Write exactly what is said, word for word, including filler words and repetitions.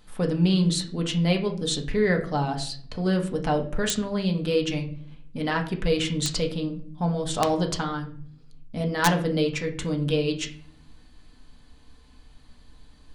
for the means which enabled the superior class to live without personally engaging in occupations taking almost all the time and not of a nature to engage